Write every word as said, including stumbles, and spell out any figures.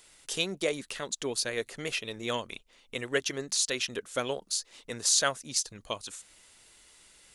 King gave Count d'Orsay a commission in the army, in a regiment stationed at Valence, in the southeastern part of